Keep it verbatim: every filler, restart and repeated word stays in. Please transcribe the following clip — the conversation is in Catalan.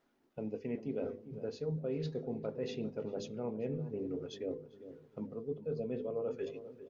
En definitiva, de ser un país que competeixi internacionalment en innovació, amb productes de més valor afegit.